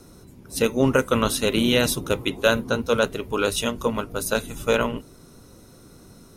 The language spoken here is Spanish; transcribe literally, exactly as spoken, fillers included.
Según reconocería su capitán, tanto la tripulación como el pasaje fueron